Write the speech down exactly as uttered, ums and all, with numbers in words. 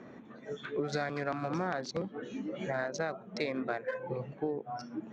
uzanyura mu mazi ntazagutembana, ni ko